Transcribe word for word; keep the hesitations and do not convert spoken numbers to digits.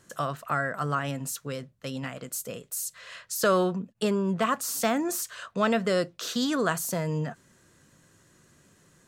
of our alliance with the United States. So in that sense, one of the key lessons